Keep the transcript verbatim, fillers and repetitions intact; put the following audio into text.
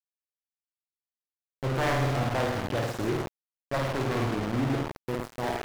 Total du campagne cassé, quatre-vingt-deux mille sept cent